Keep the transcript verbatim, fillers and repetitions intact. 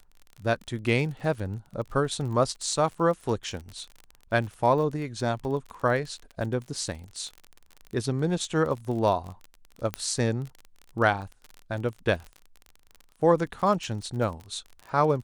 that to gain heaven a person must suffer afflictions and follow the example of Christ and of the saints, is a minister of the law, of sin, wrath, and of death. For the conscience knows how